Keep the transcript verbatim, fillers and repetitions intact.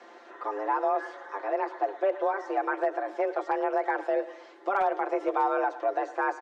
condenados a cadenas perpetuas y a más de trescientos años de cárcel por haber participado en las protestas